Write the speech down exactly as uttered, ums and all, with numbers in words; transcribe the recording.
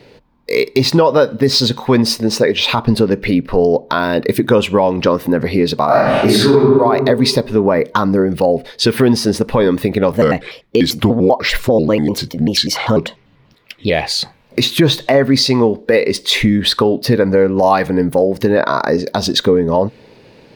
it's not that this is a coincidence that it just happened to other people, and if it goes wrong, Jonathan never hears about it. It's right every step of the way, and they're involved. So, for instance, the point I'm thinking of there is the watch falling into Denise's hood. Yes. It's just every single bit is too sculpted, and they're alive and involved in it as, as it's going on.